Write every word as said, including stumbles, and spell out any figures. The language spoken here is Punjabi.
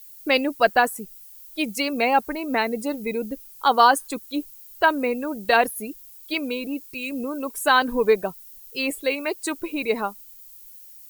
ਮੈਨੂੰ ਪਤਾ ਸੀ ਕੀ ਜੇ ਮੈਂ ਆਪਣੇ ਮੈਨੇਜਰ ਵਿਰੁੱਧ ਆਵਾਜ਼ ਚੁੱਕੀ ਤਾਂ ਮੈਨੂੰ ਡਰ ਸੀ ਕੀ ਮੇਰੀ ਟੀਮ ਨੂੰ ਨੁਕਸਾਨ ਹੋਵੇਗਾ, ਇਸ ਲਈ ਮੈਂ ਚੁੱਪ ਹੀ ਰਿਹਾ।